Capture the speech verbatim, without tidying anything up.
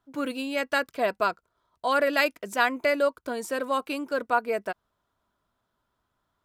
भुरगीं येतात खेळपाक ऑर लायक जाणटे लोक थंयसर वॉकिंग करपाक येता